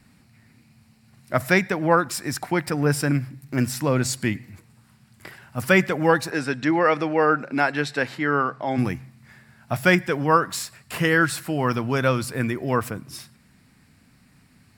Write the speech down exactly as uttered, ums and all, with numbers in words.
A faith that works is quick to listen and slow to speak. A faith that works is a doer of the word, not just a hearer only. A faith that works cares for the widows and the orphans.